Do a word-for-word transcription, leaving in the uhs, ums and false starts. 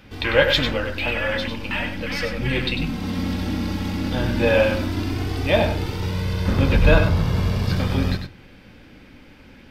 direction where the camera is looking at. That's a new thing. And uh, yeah, look at that. It's complete.